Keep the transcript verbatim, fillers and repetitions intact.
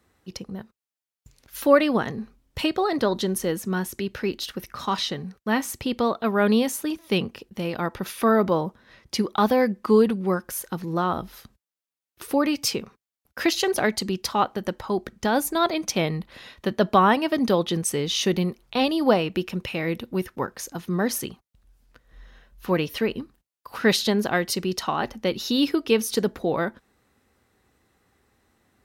eating them. forty-one. Papal indulgences must be preached with caution, lest people erroneously think they are preferable to other good works of love. forty-two. Christians are to be taught that the Pope does not intend that the buying of indulgences should in any way be compared with works of mercy. forty-three. Christians are to be taught that he who gives to the poor